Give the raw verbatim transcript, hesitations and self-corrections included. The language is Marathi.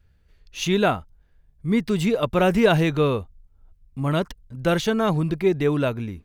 शीला, मी तुझी अपराधी आहे गं, म्हणत दर्शना हुंदके देऊ लागली.